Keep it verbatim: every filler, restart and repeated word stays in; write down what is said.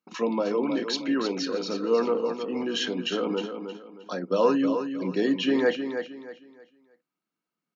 From my own experience as a learner of English and German, I value engaging